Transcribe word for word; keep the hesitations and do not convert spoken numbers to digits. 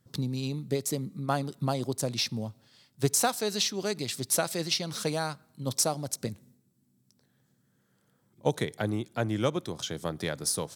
פנימיים, בעצם מה, מה היא רוצה לשמוע. וצף איזשהו רגש, וצף איזושהי הנחיה, נוצר מצפן. אוקיי, אני, אני לא בטוח שהבנתי עד הסוף.